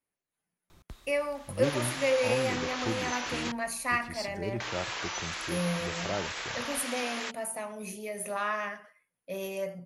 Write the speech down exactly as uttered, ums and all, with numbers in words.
Eu, eu Dívem considerei, a minha onghiyle mãe, ela tem uma publici di chácara, né? desideri carto con cui Eh, comprare, eu certo. considerei em passar uns dias lá,